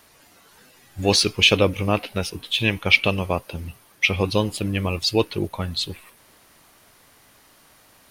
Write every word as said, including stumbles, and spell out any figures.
"Włosy posiada brunatne z odcieniem kasztanowatym, przechodzącym niemal w złoty u końców."